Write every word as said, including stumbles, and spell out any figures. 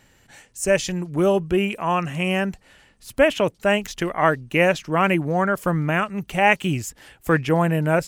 session will be on hand. Special thanks to our guest, Ronnie Warner from Mountain Khakis, for joining us.